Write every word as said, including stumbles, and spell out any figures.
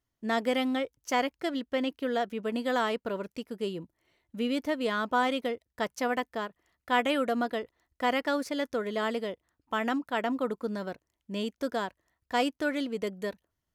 നഗരങ്ങൾ ചരക്ക് വിൽപ്പനയ്ക്കുള്ള വിപണികളായി പ്രവർത്തിക്കുകയും വിവിധ വ്യാപാരികൾ, കച്ചവടക്കാർ, കടയുടമകൾ, കരകൗശലത്തൊഴിലാളികൾ, പണം കടം കൊടുക്കുന്നവർ, നെയ്ത്തുകാർ, കൈത്തൊഴിൽ വിദഗ്ധർ